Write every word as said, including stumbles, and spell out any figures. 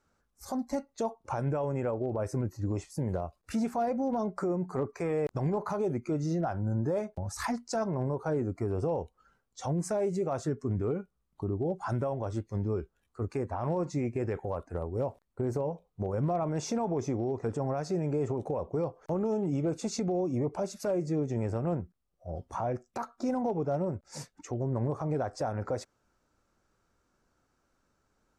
선택적 반다운이라고 말씀을 드리고 싶습니다. 피지 파이브만큼 그렇게 넉넉하게 느껴지진 않는데 어, 살짝 넉넉하게 느껴져서 정사이즈 가실 분들 그리고 반다운 가실 분들 그렇게 나눠지게 될 것 같더라고요. 그래서 뭐 웬만하면 신어보시고 결정을 하시는 게 좋을 것 같고요. 저는 이백칠십오, 이백팔십 사이즈 중에서는 어, 발 딱 끼는 것보다는 조금 넉넉한 게 낫지 않을까 싶습니다.